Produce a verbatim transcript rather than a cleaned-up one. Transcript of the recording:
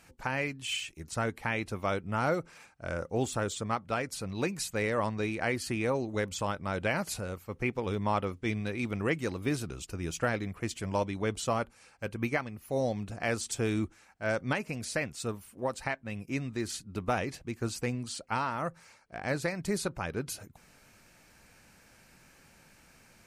page. It's okay to vote no. Uh, also some updates and links there on the A C L website, no doubt, uh, for people who might have been even regular visitors to the Australian Christian Lobby website uh, to become informed as to uh, making sense of what's happening in this debate, because things are, as anticipated,